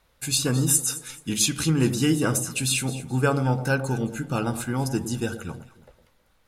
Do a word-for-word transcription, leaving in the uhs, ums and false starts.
Confucianiste, il supprime les vieilles institutions gouvernementales corrompues par l'influence des divers clans.